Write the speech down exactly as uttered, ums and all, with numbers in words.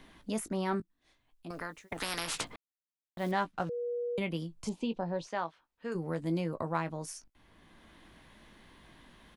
Yes, ma'am. And Gertrude vanished. Had enough of the community to see for herself who were the new arrivals.